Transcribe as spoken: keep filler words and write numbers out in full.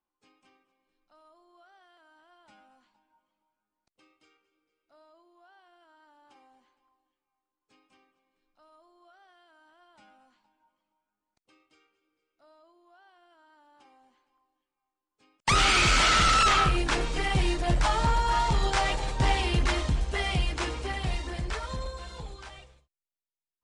Oh, oh, oh, oh, oh, oh, baby, baby, oh, like baby, baby, baby, no, like.